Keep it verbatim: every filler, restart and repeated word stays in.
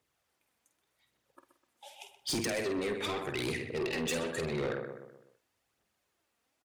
He died in near poverty in Angelica, New York.